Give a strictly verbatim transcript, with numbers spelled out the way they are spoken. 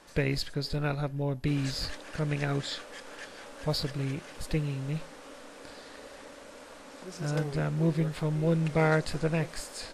base, because then I'll have more bees coming out, possibly stinging me. And uh, moving from one bar to the next.